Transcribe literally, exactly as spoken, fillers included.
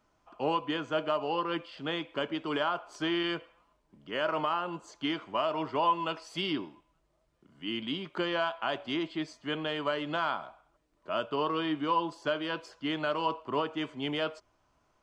о безоговорочной капитуляции германских вооруженных сил. Великая Отечественная война, которую вел советский народ против немецкого